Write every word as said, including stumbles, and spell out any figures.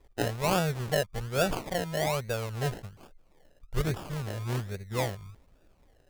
As long as it's up and rest ten more, they'll listen. Pretty soon I'll move it again.